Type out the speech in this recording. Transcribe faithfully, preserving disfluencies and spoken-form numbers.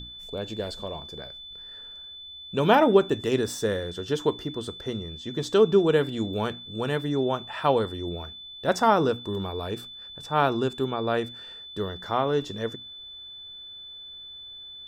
Glad you guys caught on to that. No matter what the data says or just what people's opinions, you can still do whatever you want, whenever you want, however you want. That's how I lived through my life. That's how I lived through my life during college and every.